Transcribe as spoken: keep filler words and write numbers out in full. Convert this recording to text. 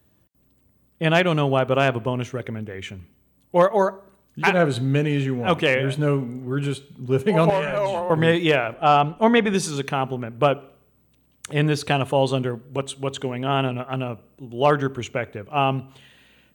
And I don't know why, but I have a bonus recommendation. Or, or you can I, have as many as you want. Okay. There's no, we're just living or, on the edge. Or, or maybe, yeah. Um, or maybe this is a compliment, but, and this kind of falls under what's what's going on on a, on a larger perspective. Um,